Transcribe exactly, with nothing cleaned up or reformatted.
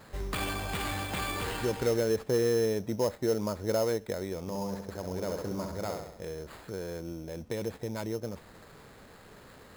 Yo creo que de este tipo ha sido el más grave que ha habido, no es que sea muy grave, es el más grave, es el, el peor escenario que nos